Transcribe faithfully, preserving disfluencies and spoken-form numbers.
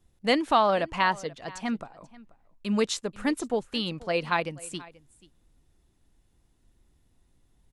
Then followed a passage a tempo, in which the principal theme played hide and seek.